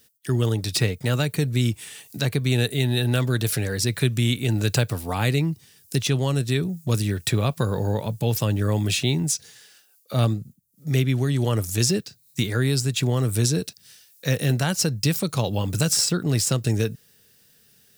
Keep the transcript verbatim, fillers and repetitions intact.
you're willing to take. Now that could be that could be in a, in a number of different areas. It could be in the type of riding that you'll want to do, whether you're two up or, or both on your own machines. Um, maybe where you want to visit, the areas that you want to visit. And, and that's a difficult one, but that's certainly something that